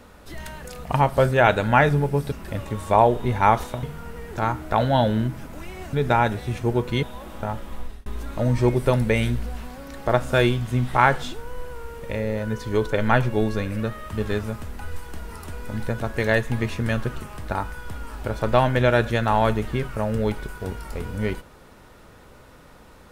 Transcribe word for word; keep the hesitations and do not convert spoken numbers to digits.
Ó, rapaziada, mais uma oportunidade entre Val e Rafa, tá? Tá um a um. Unidade, esse jogo aqui, tá? É um jogo também para sair desempate. É, nesse jogo sair mais gols ainda, beleza? Vamos tentar pegar esse investimento aqui, tá? Para só dar uma melhoradinha na odd aqui para um oito oito.